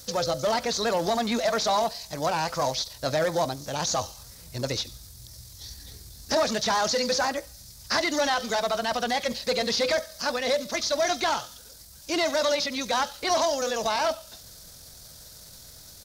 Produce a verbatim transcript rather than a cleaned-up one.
was the blackest little woman you ever saw, and when I crossed, the very woman that I saw in the vision. There wasn't a child sitting beside her. I didn't run out and grab her by the nape of the neck and begin to shake her. I went ahead and preached the word of God. Any revelation you got, it'll hold a little while.